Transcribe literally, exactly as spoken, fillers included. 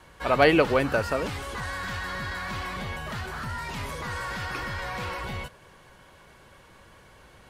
Ahora va y lo cuenta, ¿sabes?